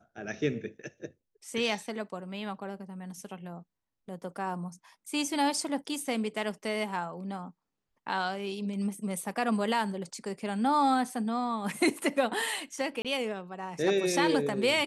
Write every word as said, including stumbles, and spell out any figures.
a la gente. Sí, hacerlo por mí, me acuerdo que también nosotros lo, lo tocábamos. Sí, sí, una vez yo los quise invitar a ustedes a uno, a- y me, me- me sacaron volando, los chicos dijeron, no, eso no. Este, como, yo quería, digo, para ya apoyarlos Eh, también,